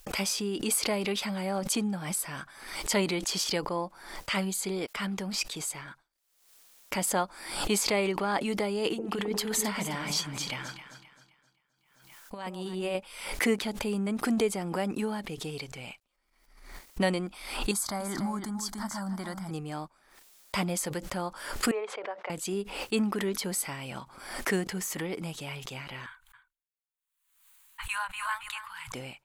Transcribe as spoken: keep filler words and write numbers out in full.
다시 이스라엘을 향하여 진노하사 저희를 치시려고 다윗을 감동시키사 가서 이스라엘과 유다의 인구를 조사하라 하신지라. 왕이 이에 그 곁에 있는 군대장관 요압에게 이르되 너는 이스라엘 모든 지파 가운데로 다니며 단에서부터 브엘세바까지 인구를 조사하여 그 도수를 내게 알게 하라. 요압이 왕께 고하되